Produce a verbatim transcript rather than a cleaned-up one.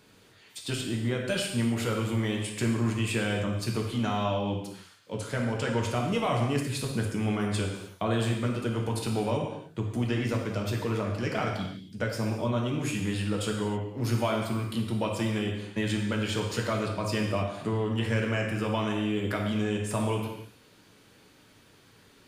Przecież jakby ja też nie muszę rozumieć, czym różni się tam cytokina od, od chemo czegoś tam. Nieważne, nie jest to istotne w tym momencie, ale jeżeli będę tego potrzebował, to pójdę i zapytam się koleżanki lekarki. I tak samo ona nie musi wiedzieć, dlaczego używając rurki intubacyjnej, jeżeli będzie chciał przekazać pacjenta do niehermetyzowanej kabiny samolotu,